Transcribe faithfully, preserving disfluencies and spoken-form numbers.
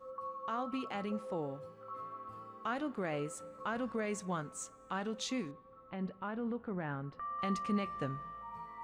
I'll be adding four. Idle graze, idle graze once, idle chew, and idle look around, and connect them.